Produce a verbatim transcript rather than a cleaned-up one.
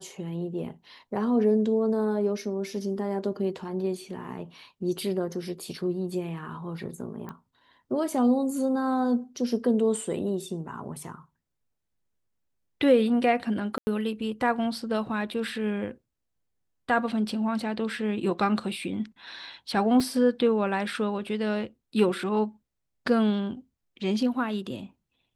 全一点。然后人多呢，有什么事情大家都可以团结起来，一致的就是提出意见呀，或者怎么样。如果小公司呢，就是更多随意性吧，我想。对，应该可能各有利弊。大公司的话，就是大部分情况下都是有纲可循。小公司对我来说，我觉得有时候更人性化一点。